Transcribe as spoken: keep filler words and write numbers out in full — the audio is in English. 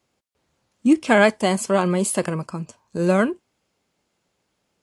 You can write the answer on my Instagram account. Learn?